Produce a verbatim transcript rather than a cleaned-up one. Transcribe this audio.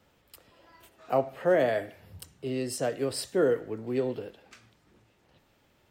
Our prayer is that your Spirit would wield it.